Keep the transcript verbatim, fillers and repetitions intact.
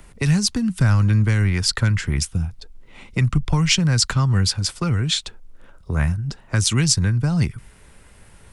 It has been found in various countries that, in proportion as commerce has flourished, land has risen in value.